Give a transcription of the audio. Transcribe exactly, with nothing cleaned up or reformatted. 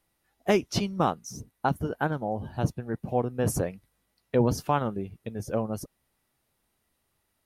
Eighteen months after the animal has been reported missing, it was finally in its owner's arms.